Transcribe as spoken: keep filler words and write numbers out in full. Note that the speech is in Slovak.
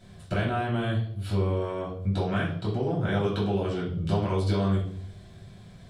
prenajme v dome to bolo, hej, ale to bolo, že dom rozdelený